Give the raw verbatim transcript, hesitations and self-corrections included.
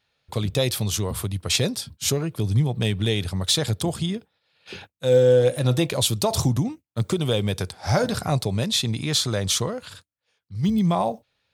kwaliteit van de zorg voor die patiënt. Sorry, ik wilde niemand mee beledigen, maar ik zeg het toch hier. Uh, en dan denk ik, als we dat goed doen, dan kunnen wij met het huidige aantal mensen in de eerste lijn zorg minimaal